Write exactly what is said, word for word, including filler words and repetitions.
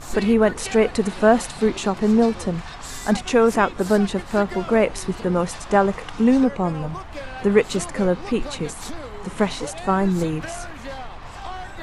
but he went straight to the first fruit shop in Milton, and chose out the bunch of purple grapes with the most delicate bloom upon them, the richest coloured peaches, the freshest vine leaves.